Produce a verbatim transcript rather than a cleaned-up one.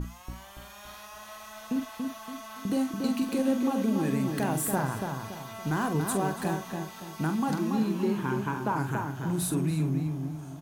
Ndị ikikere mmadụ nwere nke asaa na-arụtụ aka na mmadụ niile ha nhataha n'usoro iwu